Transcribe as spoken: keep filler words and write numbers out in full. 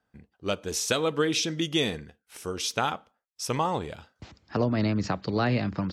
Let the celebration begin. First stop, Somalia. Hello, my name is Abdullah. I'm from